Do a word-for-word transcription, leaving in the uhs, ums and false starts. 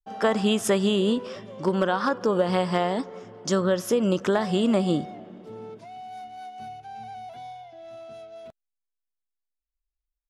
कर ही सही, गुमराह तो वह है जो घर से निकला ही नहीं।